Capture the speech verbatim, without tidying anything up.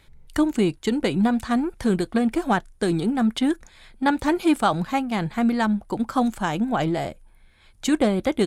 Công việc chuẩn bị năm thánh thường được lên kế hoạch từ những năm trước. Năm thánh hy vọng hai không hai lăm cũng không phải ngoại lệ. Chủ đề đã được